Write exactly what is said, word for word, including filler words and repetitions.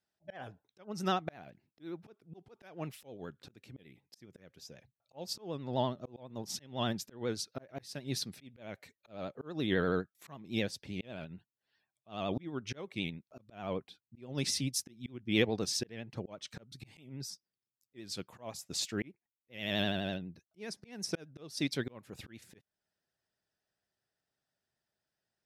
Bad. That one's not bad. We'll put, we'll put that one forward to the committee, see what they have to say. Also, along, along those same lines, there was, I, I sent you some feedback uh, earlier from E S P N. Uh, we were joking about the only seats that you would be able to sit in to watch Cubs games is across the street. And E S P N said those seats are going for three hundred fifty dollars.